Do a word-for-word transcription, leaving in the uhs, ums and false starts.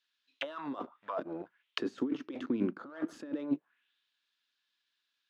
M button to switch between current setting